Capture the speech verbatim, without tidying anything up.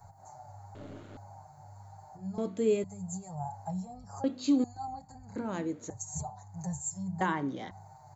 Но ты это дело, а я не хочу, нам это нравится. Все, до свидания.